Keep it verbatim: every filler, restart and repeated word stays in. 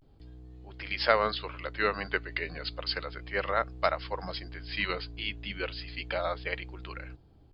Utilizaban sus relativamente pequeñas parcelas de tierra para formas intensivas y diversificadas de agricultura.